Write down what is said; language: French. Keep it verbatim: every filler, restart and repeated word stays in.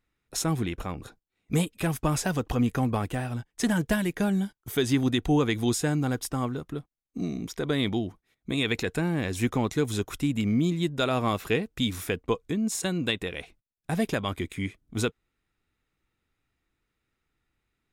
sans vous les prendre. Mais quand vous pensez à votre premier compte bancaire, tu sais, dans le temps à l'école, là, vous faisiez vos dépôts avec vos scènes dans la petite enveloppe. Là. Hum, c'était bien beau. Mais avec le temps, ce vieux compte-là vous a coûté des milliers de dollars en frais, puis vous ne faites pas une scène d'intérêt. Avec la Banque Q, vous obtenez